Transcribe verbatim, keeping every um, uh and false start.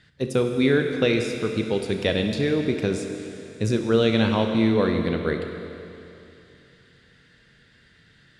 It's a weird place for people to get into because is it really gonna help you or are you gonna break